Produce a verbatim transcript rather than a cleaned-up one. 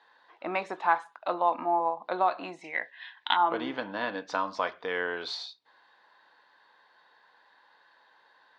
it makes the task a lot more, a lot easier. Um, but even then, it sounds like there's